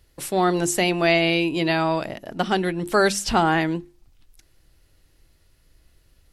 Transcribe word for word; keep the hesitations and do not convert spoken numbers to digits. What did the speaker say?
perform the same way, you know, the hundred and first time.